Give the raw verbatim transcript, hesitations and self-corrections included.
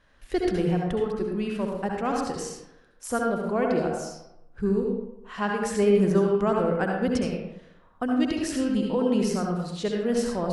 fitly have told the grief of Adrastus, son of Gordias, who, having slain his own brother unwitting, unwitting slew the only son of his generous host